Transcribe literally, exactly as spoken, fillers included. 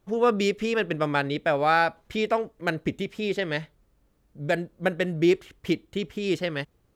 พูดว่าบีฟพี่มันเป็นประมาณนี้แปลว่าพี่ต้องมันผิดที่พี่ใช่ไหมมันมันเป็นบีฟผิดที่พี่ใช่ไหม